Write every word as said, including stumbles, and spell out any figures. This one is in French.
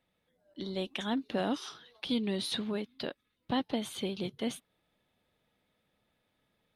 Les grimpeurs qui ne souhaitent pas passer les tests